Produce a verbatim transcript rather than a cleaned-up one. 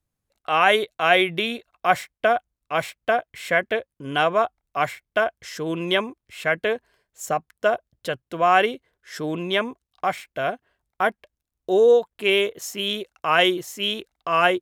I I D अष्ट अष्ट षट् नव अष्ट शून्यं षट् सप्त चत्वारि शून्यम् अष्ट at O K C I C I